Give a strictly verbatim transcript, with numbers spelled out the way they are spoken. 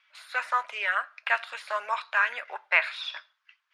soixante et un quatre cents Mortagne au Perche